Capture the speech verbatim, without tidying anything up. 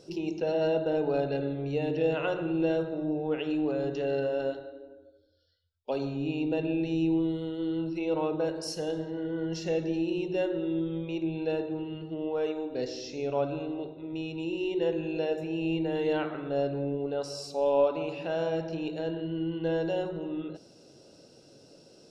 الكتاب ولم يجعل له عوجا قيما لينذر بأسا شديدا من لدنه ويبشر المؤمنين الذين يعملون الصالحات أن لهم